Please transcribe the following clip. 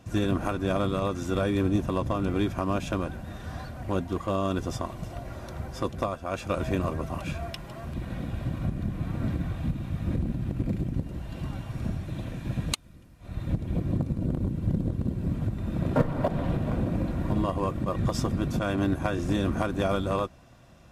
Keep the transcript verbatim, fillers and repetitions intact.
زين محردي على الأراضي الزراعية مدينة اللطام بريف حماة الشمالي، والدخان يتصاعد. ستة عشر عشرة ألفين وأربعة عشر. الله أكبر، قصف مدفعي من حاج زين محردي على الأراضي